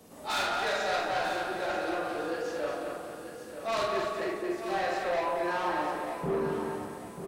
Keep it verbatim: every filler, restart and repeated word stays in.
I guess I've had enough of this stuff. I'll just take this mask off now.